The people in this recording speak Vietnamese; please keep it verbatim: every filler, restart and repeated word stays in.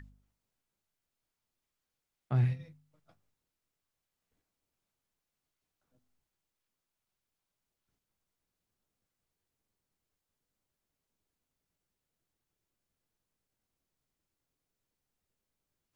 Ôi,